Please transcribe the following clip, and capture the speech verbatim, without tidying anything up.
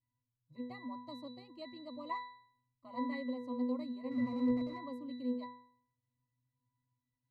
விட்டா மொத்த சொத்தையும் கேப்பீங்க போல. கலந்தாய்வுல சொன்னதோட இரண்டு மடங்கு கட்டணம் வசூலிக்கிறீங்க.